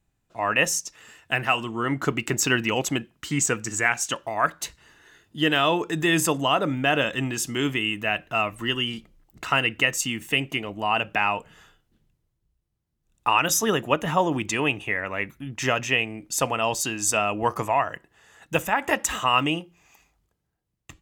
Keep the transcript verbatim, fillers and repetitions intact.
artist and how The Room could be considered the ultimate piece of disaster art. You know, there's a lot of meta in this movie that uh, really kind of gets you thinking a lot about, honestly, like, what the hell are we doing here? Like, judging someone else's uh, work of art. The fact that Tommy